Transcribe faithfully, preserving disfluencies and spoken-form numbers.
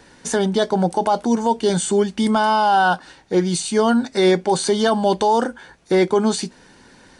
Se vendía como Copa Turbo, que en su última edición eh, poseía un motor eh, con un sistema